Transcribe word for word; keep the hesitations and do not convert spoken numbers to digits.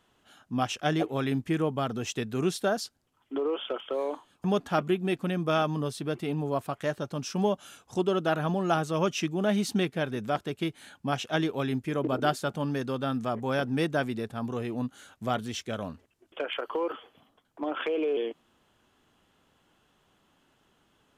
مشعل المپی رو برداشته، درست است؟ درست است. ما تبریک میکنیم به مناسبت این موفقیتتان. شما خود را در همون لحظه ها چگونه حس میکردید وقتی که مشعل المپی را به دستتان میدادند و باید میدویدید همراه اون ورزشگران؟ تشکر. من خیلی